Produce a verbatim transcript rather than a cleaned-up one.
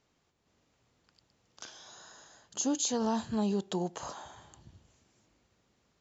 чучело на ютуб